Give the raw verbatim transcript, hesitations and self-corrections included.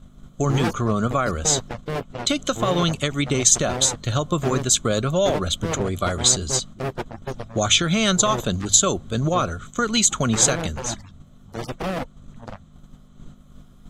or new coronavirus. Take the following everyday steps to help avoid the spread of all respiratory viruses. Wash your hands often with soap and water for at least twenty seconds.